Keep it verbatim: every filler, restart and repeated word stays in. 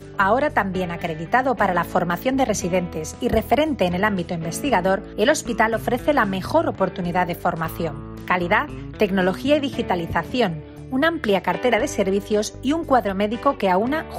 Ahora también acreditado para la formación de residentes y referente en el ámbito investigador, el hospital ofrece la mejor oportunidad de formación, calidad, tecnología y digitalización, una amplia cartera de servicios y un cuadro médico que aúna